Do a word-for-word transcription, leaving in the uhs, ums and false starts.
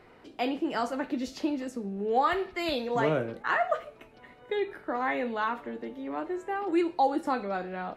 Anything else, if I could just change this one thing, like, what? I'm like gonna cry in laughter thinking about this now. We always talk about it now.